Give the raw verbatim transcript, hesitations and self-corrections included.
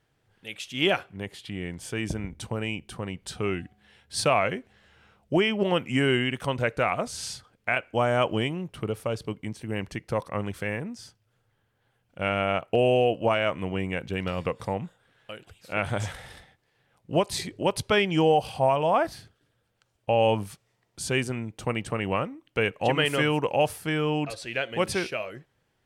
Next year. Next year in season twenty twenty-two. So we want you to contact us at Way Out Wing, Twitter, Facebook, Instagram, TikTok, OnlyFans, uh, or wayoutinthe at gmail dot com. Uh, what's what's been your highlight of season twenty twenty-one? Be it on field, off field. Oh, so you don't mean what's the it? show?